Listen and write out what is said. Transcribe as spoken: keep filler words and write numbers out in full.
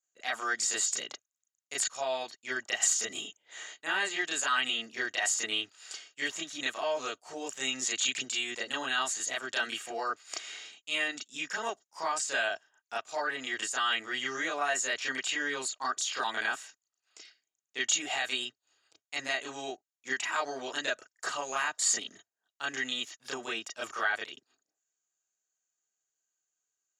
ever existed. It's called your destiny. Now, as you're designing your destiny, you're thinking of all the cool things that you can do that no one else has ever done before. And you come across a, a part in your design where you realize that your materials aren't strong enough. They're too heavy, and that it will your tower will end up collapsing underneath the weight of gravity.